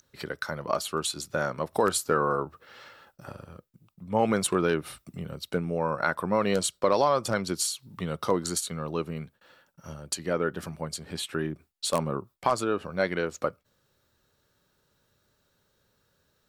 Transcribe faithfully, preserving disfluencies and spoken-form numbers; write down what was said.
make it a kind of us versus them. Of course, there are uh, moments where they've, you know, it's been more acrimonious, but a lot of times it's, you know, coexisting or living uh, together at different points in history. Some are positive or negative, but